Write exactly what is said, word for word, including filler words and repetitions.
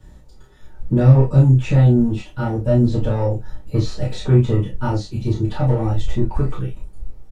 No unchanged albendazole is excreted as it is metabolized too quickly.